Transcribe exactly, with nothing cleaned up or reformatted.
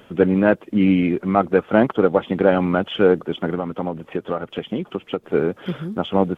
Delinet i Magdę Frank, które właśnie grają mecz, gdyż nagrywamy tą audycję trochę wcześniej, tuż przed mhm. naszą audycją.